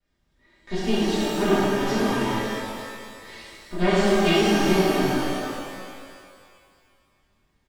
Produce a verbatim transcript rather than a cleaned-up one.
Christine,